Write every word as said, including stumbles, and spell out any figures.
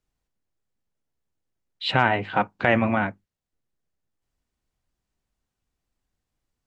ใช่ครับใกล้มาก